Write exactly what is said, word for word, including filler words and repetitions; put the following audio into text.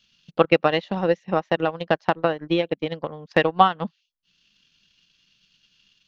porque para ellos a veces va a ser la única charla del día que tienen con un ser humano.